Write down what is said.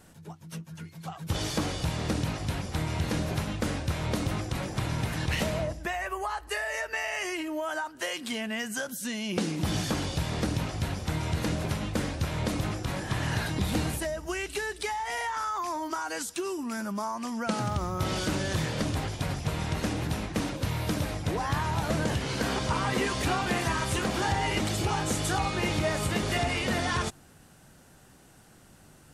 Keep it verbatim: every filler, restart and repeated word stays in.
One, two, three, four. Hey, baby, what do you mean? What I'm thinking is obscene. You said we could get home out of school and I'm on the run. Wow, are you coming out to play? 'Cause what you told me yesterday that I